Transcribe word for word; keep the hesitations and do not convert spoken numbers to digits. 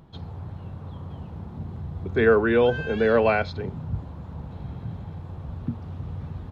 But they are real and they are lasting.